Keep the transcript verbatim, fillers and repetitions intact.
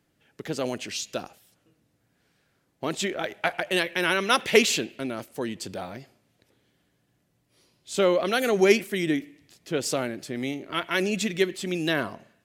Because I want your stuff. Why don't you, I, I, and, I, and I'm not patient enough for you to die. So I'm not going to wait for you to, to assign it to me. I, I need you to give it to me now.